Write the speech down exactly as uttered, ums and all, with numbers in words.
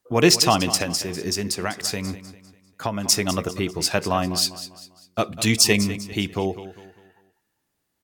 What is time-intensive is interacting, commenting on other people's headlines, updating people,